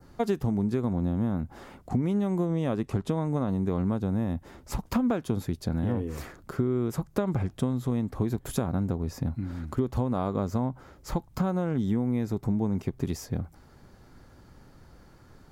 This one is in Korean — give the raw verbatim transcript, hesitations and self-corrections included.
한 가지 더 문제가 뭐냐면 국민연금이 아직 결정한 건 아닌데 얼마 전에 석탄 발전소 있잖아요. 예, 예. 그 석탄 발전소엔 더 이상 투자 안 한다고 했어요. 음. 그리고 더 나아가서 석탄을 이용해서 돈 버는 기업들이 있어요.